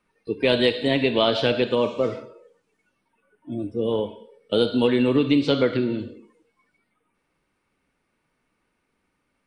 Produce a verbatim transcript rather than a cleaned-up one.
तो क्या देखते हैं कि बादशाह के तौर पर तो हज़रत मौलवी नूरुद्दीन साहब बैठे हुए हैं।